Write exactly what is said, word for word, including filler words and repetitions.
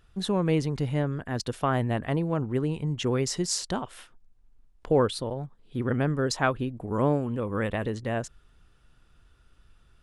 So amazing to him as to find that anyone really enjoys his stuff. Poor soul, he remembers how he groaned over it at his desk.